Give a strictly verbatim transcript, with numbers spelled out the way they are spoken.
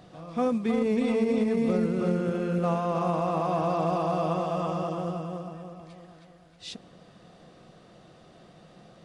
Habibullah